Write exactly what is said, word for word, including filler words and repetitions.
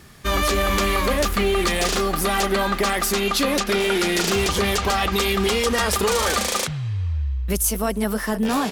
Все мы в эфире, клуб взорвем как Си четыре. Диджей, подними настрой, ведь сегодня выходной.